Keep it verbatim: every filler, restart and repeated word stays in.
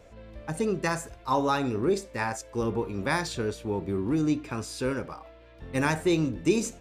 I think that's outlining risk that global investors will be really concerned about. And I think this